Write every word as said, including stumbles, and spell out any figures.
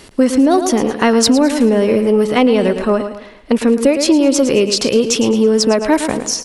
With Milton, I was more familiar than with any other poet, and from thirteen years of age to eighteen he was my preference.